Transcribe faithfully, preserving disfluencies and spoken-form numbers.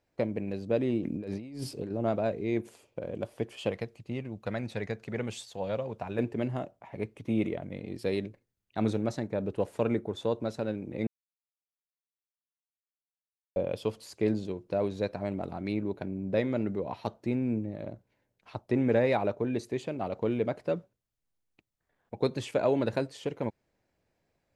كان بالنسبة لي لذيذ اللي أنا بقى إيه في لفيت في شركات كتير، وكمان شركات كبيرة مش صغيرة، واتعلمت منها حاجات كتير يعني زي ال- أمازون مثلا كانت بتوفر لي كورسات مثلا سوفت سكيلز وبتاع، وإزاي أتعامل مع العميل. وكان دايما بيبقوا حاطين حاطين مراية على كل ستيشن، على كل مكتب. ما كنتش في أول ما دخلت الشركة